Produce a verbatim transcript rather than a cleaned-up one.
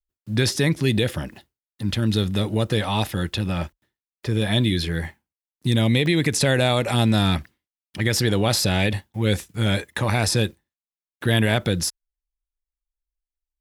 distinctly different in terms of the what they offer to the to the end user. You know, maybe we could start out on the, I guess it'd be the west side with uh, Cohasset, Grand Rapids.